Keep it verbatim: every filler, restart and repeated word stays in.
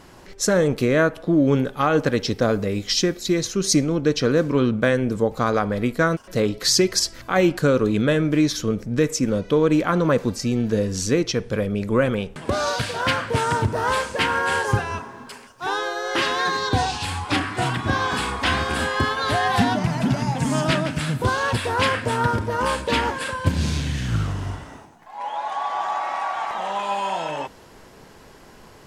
S-a încheiat cu un alt recital de excepție susținut de celebrul band vocal american Take Six, ai cărui membri sunt deținătorii a numai puțin de zece premii Grammy.